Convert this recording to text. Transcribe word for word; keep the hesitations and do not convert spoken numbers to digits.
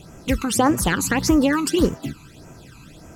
Your percent satisfaction guarantee.